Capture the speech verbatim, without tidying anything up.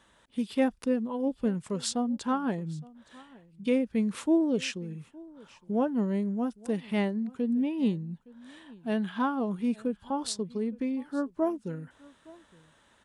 He kept them open for some time, gaping foolishly, wondering what the hen could mean, and how he could possibly be her brother.